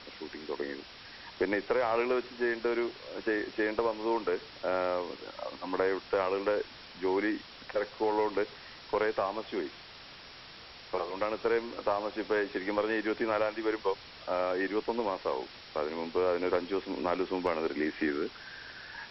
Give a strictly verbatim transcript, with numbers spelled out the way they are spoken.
Shooting തുടങ്ങിയത്. പിന്നെ ഇത്ര ആളുകൾ വെച്ച് ചെയ്യേണ്ട ഒരു ചെയ്യേണ്ട വന്നതുകൊണ്ട് നമ്മുടെ ഇവിടുത്തെ ആളുകളുടെ ജോലി തിരക്കുള്ളതുകൊണ്ട് കുറേ താമസിച്ചു പോയി. അപ്പോൾ അതുകൊണ്ടാണ് ഇത്രയും താമസിച്ചു. ഇപ്പോൾ ശരിക്കും പറഞ്ഞാൽ ഇരുപത്തിനാലാം തീയതി വരുമ്പോൾ ഇരുപത്തൊന്ന് മാസമാവും. അപ്പം അതിന് മുമ്പ് അതിനൊരു അഞ്ച് ദിവസം നാല് ദിവസം മുമ്പാണ് അത് റിലീസ് ചെയ്തത്.